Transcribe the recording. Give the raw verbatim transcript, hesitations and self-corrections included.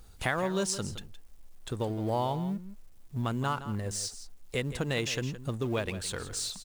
Carol listened to the long, monotonous intonation of the wedding service.